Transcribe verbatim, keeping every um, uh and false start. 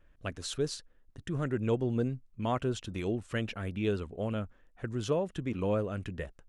Like the Swiss, the two hundred noblemen, martyrs to the old French ideas of honor, had resolved to be loyal unto death.